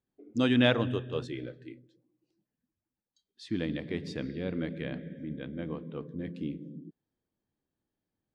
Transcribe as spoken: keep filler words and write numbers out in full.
Nagyon elrontotta az életét. Szüleinek egyszem gyermeke, mindent megadtak neki,